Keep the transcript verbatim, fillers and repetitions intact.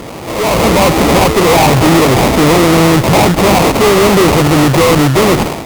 Welcome back to Talking Live, the podcasting wonders of the majority business.